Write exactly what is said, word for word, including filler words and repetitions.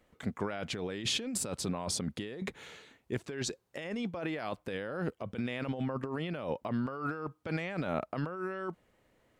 congratulations. That's an awesome gig. If there's anybody out there, a Bananimal Murderino, a Murder Banana, a Murder